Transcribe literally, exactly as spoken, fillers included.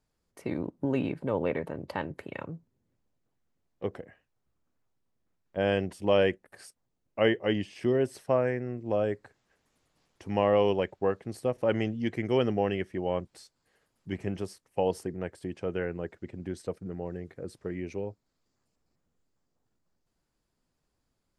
to leave no later than ten p m. Okay. And like, are are you sure it's fine? Like tomorrow, like work and stuff? I mean, you can go in the morning if you want. We can just fall asleep next to each other and like we can do stuff in the morning as per usual.